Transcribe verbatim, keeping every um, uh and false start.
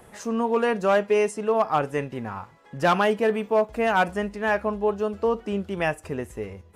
শূন্য গোলের জয় পেয়েছিল আর্জেন্টিনা। জামাইকার বিপক্ষে আর্জেন্টিনা এখন পর্যন্ত তিনটি ম্যাচ খেলেছে।